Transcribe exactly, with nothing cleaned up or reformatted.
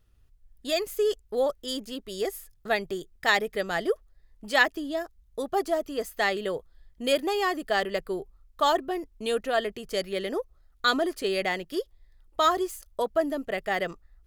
NCOEGPS వంటి కార్యక్రమాలు జాతీయ, ఉపజాతీయ స్థాయిలో నిర్ణయాధికారులకు కార్బన్ న్యూట్రాలిటీ చర్యలను అమలు చేయడానికి పారిస్ ఒప్పందం ప్రకారం